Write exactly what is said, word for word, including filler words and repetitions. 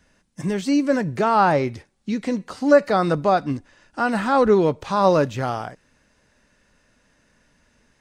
And there's even a guide. You can click on the button on how to apologize.